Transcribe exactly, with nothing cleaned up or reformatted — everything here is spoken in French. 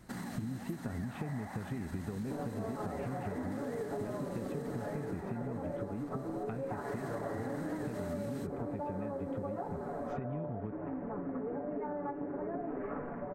Initiée par Michel Messager et désormais présidée par Georges Abou, l'association française des seniors du tourisme, A F S T, regroupe près d'un millier de professionnels du tourisme. Seniors ont retenu